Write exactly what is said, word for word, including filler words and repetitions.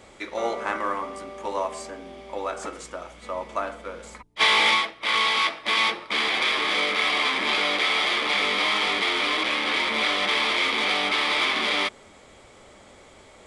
All hammer-ons and pull-offs and all that sort of stuff, so I'll play it first.